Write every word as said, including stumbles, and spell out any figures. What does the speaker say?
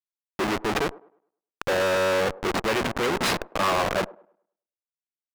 Uh, it's ready to print. Uh,